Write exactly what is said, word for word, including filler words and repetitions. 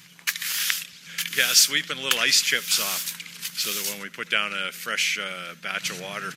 Yeah, sweeping little ice chips off so that when we put down a fresh uh, batch of water,